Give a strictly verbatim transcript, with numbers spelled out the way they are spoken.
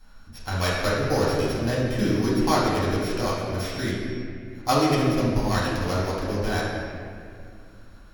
I might try the horses, and then, too, it's hard to get a good start from the street. I'll leave it in some barn until I want to go back.